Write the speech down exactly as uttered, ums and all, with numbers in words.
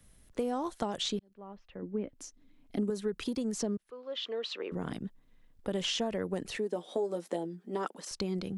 They all thought she had lost her wits and was repeating some foolish nursery rhyme, but a shudder went through the whole of them notwithstanding.